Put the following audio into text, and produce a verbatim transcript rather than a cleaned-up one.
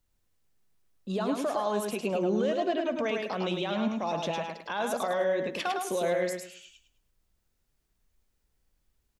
Young for All is taking a little bit of a break on the Young Project, as are the counselors.